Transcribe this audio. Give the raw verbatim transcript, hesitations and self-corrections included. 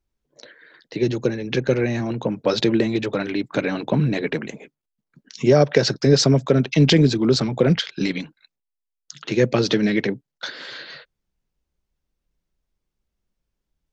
ठीक है, जो करंट एंटर कर रहे हैं उनको हम पॉजिटिव लेंगे, जो करंट लीव कर रहे हैं उनको हम नेगेटिव लेंगे। या आप कह सकते हैं सम of current entering is equal to some of current leaving. ठीक है, पॉजिटिव नेगेटिव